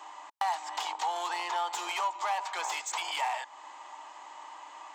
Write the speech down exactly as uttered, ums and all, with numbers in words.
Keep holding on to your breath, cause it's the end.